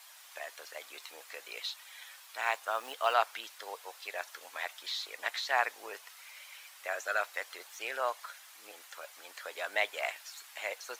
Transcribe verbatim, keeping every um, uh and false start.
szerepelt az együttműködés. Tehát a mi alapító okiratunk már kissé megsárgult, de az alapvető célok, mint, mint hogy a megye